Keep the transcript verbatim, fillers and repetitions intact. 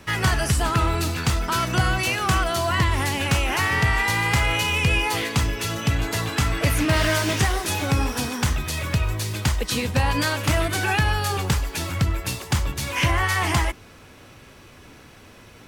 You better not kill the groove. Hey.